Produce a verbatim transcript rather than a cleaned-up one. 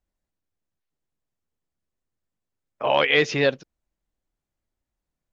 Oh, es cierto.